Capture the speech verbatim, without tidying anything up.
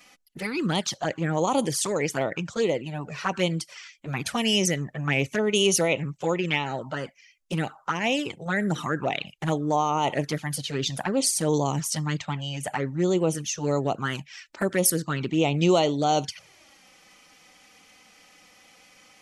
very much, uh, you know, a lot of the stories that are included, you know, happened in my twenties and, and my thirties, right? I'm forty now, but, you know, I learned the hard way in a lot of different situations. I was so lost in my twenties. I really wasn't sure what my purpose was going to be. I knew I loved